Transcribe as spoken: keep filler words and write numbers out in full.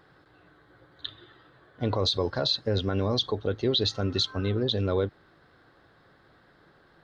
En qualsevol cas, els manuals cooperatius estan disponibles en la web.